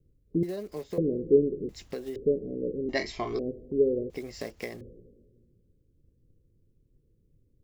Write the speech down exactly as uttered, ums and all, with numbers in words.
Sweden also maintained its position on the index from last year, ranking second.